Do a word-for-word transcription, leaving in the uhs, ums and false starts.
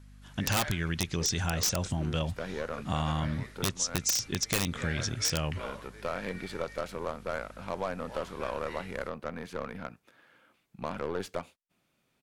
on top of your ridiculously high cell phone bill. Um, it's it's it's getting crazy. So henkisellä tasolla tai havainnon tasolla oleva hieronta, niin se on ihan mahdollista.